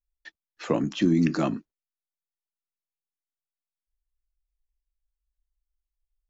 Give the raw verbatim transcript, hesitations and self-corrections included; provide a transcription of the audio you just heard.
from chewing gum.